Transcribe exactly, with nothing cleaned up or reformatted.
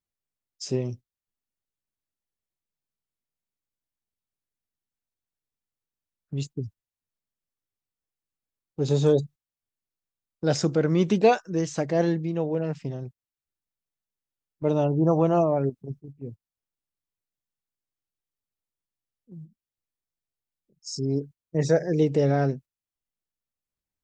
Sí, viste. Pues eso es la super mítica de sacar el vino bueno al final. Perdón, el vino bueno al principio. Sí, eso es literal.